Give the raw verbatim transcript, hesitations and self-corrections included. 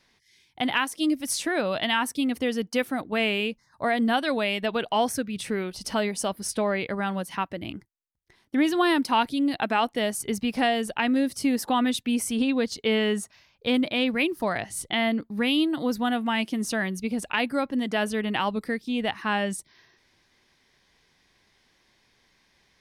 and asking if it's true and asking if there's a different way or another way that would also be true to tell yourself a story around what's happening. The reason why I'm talking about this is because I moved to Squamish, B C, which is in a rainforest, and rain was one of my concerns because I grew up in the desert in Albuquerque that has